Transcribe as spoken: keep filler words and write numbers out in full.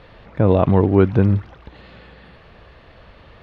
Got a lot more wood than